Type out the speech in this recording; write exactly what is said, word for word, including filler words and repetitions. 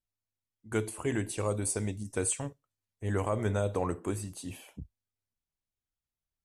Godfrey le tira de sa méditation et le ramena dans le positif.